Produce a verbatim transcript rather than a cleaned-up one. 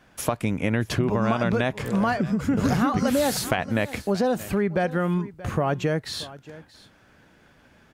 fucking inner tube but around my, our neck. My, how, let me ask. Fat neck. Was that a three-bedroom projects?